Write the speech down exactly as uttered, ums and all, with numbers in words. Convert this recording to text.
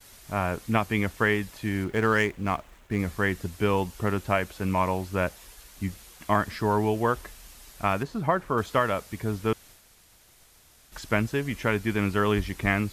uh, not being afraid to iterate, not being afraid to build prototypes and models that you aren't sure will work. Uh, this is hard for a startup because those are expensive. You try to do them as early as you can